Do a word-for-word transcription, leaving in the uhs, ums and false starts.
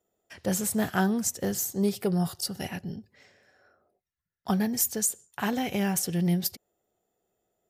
dass es eine Angst ist, nicht gemocht zu werden. Und dann ist das allererste, du nimmst